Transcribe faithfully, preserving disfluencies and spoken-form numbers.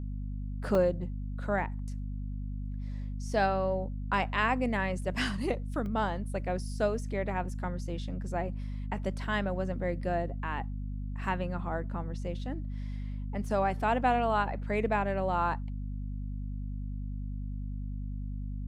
could correct. So I agonized about it for months. Like I was so scared to have this conversation because I, at the time, I wasn't very good at having a hard conversation. And so I thought about it a lot. I prayed about it a lot.